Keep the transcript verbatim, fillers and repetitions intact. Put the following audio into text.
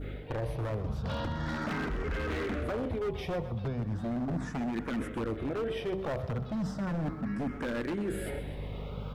прославился. Зовут его Чак Берри, знаменитый американский рок-н-ролльщик, автор песен, гитарист.